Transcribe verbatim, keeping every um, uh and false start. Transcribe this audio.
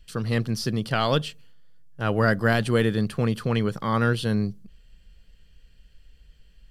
from Hampton-Sydney College, uh, where I graduated in twenty twenty with honors. And